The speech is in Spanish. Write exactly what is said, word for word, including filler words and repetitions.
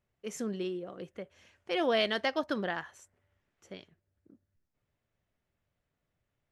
Es un lío, ¿viste? Pero bueno, te acostumbras. Sí.